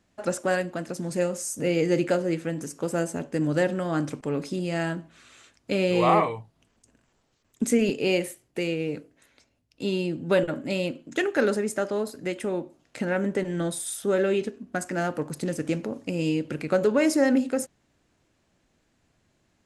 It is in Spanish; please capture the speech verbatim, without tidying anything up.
tras cuadra encuentras museos eh, dedicados a diferentes cosas, arte moderno, antropología. eh, Wow. sí, este, y bueno, eh, yo nunca los he visitado todos, de hecho, generalmente no suelo ir más que nada por cuestiones de tiempo, eh, porque cuando voy a Ciudad de México